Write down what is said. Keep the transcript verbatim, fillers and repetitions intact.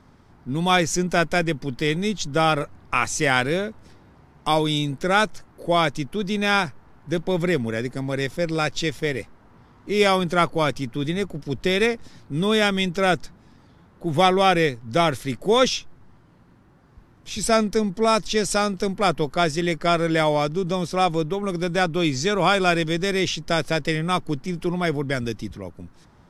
nu mai sunt atât de puternici, dar aseară au intrat cu atitudinea de pe vremuri, adică mă refer la C F R. Ei au intrat cu atitudine, cu putere, noi am intrat cu valoare, dar fricoși, și s-a întâmplat ce s-a întâmplat. Ocaziile care le-au adus, dăm slavă Domnului, că dădea doi zero, hai la revedere, și s-a terminat cu titlul, nu mai vorbeam de titlu acum.